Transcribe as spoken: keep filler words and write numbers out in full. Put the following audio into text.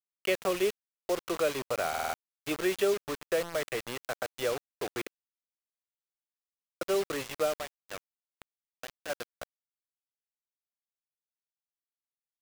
Catholic पर्तुगालिफोरा जिब्रैजौ गुजिदाइन मायथाइनि साखाथियाव सौफैदों। जिबाजौ ब्रैजिबा मायथाइयाव